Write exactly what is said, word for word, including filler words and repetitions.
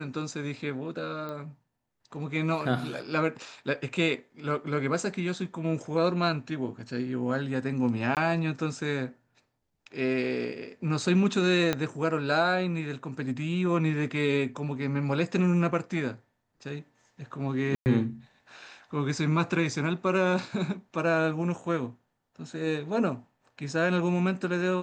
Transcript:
Entonces dije, puta, como que no, la, la ver- la- es que lo, lo que pasa es que yo soy como un jugador más antiguo, ¿cachai? Igual ya tengo mi año, entonces eh, no soy mucho de, de jugar online, ni del competitivo, ni de que como que me molesten en una partida, ¿cachai? Es como que, Mm. como que soy más tradicional para, para algunos juegos. Entonces, bueno, quizás en algún momento le debo